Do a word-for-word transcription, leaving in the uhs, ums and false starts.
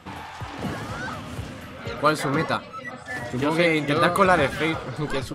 ¿Cuál es su meta? Supongo que intentar colar el fake, que es